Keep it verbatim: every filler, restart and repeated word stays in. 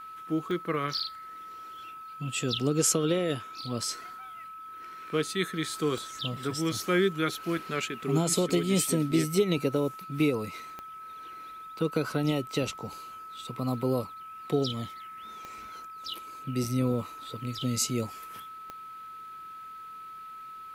пух и прах. Ну что, благословляю вас. Спаси Христос. Слава да Христу. Благословит Господь наши труды. У нас вот единственный бездельник, это вот белый. Только охраняет тяжку, чтобы она была полная. Без него, чтобы никто не съел.